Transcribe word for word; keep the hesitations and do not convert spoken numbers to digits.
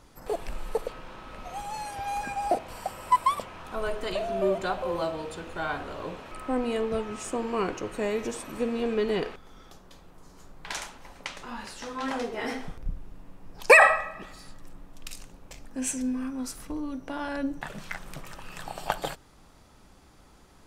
I like that you've moved up a level to cry, though. Honey, I love you so much, okay? Just give me a minute. Oh, it's drawing again. This is Marlo's food, bud.